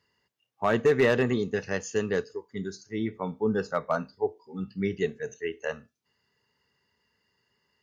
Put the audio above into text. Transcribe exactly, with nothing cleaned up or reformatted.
Heute werden die Interessen der Druckindustrie vom Bundesverband Druck und Medien vertreten.